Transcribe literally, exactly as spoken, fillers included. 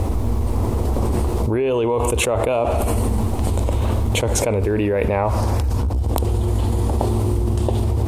Really woke the truck up. Truck's kind of dirty right now.